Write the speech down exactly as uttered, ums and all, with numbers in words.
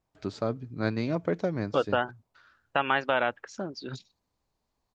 tu sabe? Não é nem apartamento, Pô, assim. tá, tá mais barato que Santos, viu?